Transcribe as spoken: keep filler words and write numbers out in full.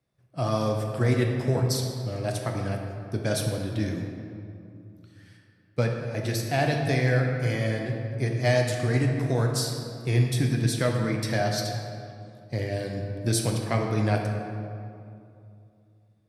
of graded quartz. Well, that's probably not the best one to do. But I just add it there, and it adds graded quartz into the discovery test. And this one's probably not